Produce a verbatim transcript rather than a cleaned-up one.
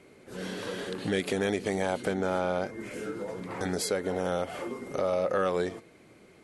making anything happen uh, in the second half uh, early.